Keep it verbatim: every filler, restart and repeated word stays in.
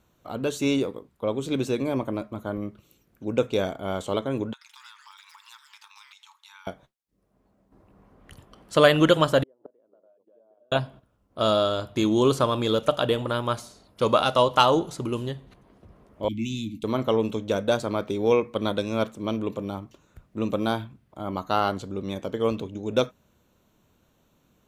Ada sih, kalau aku sih lebih seringnya makan makan gudeg ya, eh, soalnya kan gudeg itu yang paling banyak ditemuin di Jogja. Selain gudeg Mas tadi eh tiwul sama mie letek ada yang pernah Mas coba atau tahu sebelumnya? Oh ini, cuman kalau untuk jadah sama tiwul pernah dengar, cuman belum pernah belum pernah eh, makan sebelumnya. Tapi kalau untuk gudeg